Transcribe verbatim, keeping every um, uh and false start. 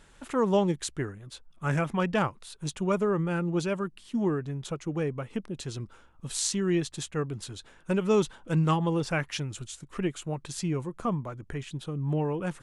After a long experience, I have my doubts as to whether a man was ever cured in such a way by hypnotism of serious disturbances, and of those anomalous actions which the critics want to see overcome by the patient's own moral effort.